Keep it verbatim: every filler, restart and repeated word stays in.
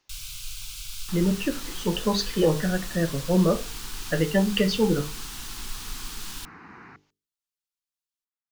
Les mots turcs sont transcrits en caractères romains avec indication de leur type.